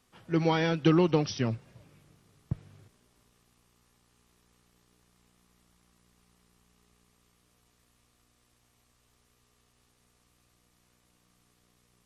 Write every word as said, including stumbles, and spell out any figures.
le moyen de l'eau d'onction.